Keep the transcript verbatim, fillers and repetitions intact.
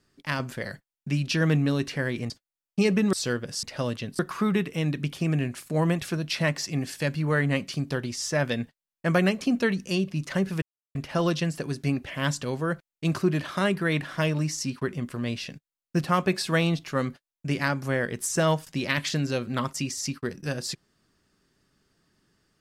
Abwehr, the German military. He had been service intelligence, recruited and became an informant for the Czechs in February nineteen thirty-seven, and by nineteen thirty-eight, the type of intelligence that was being passed over included high-grade, highly secret information. The topics ranged from the Abwehr itself, the actions of Nazi secret uh,